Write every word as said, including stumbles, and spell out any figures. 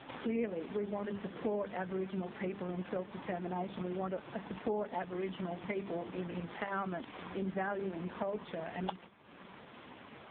clearly we want to support Aboriginal people in self-determination. We want to support Aboriginal people in empowerment, in value and culture. And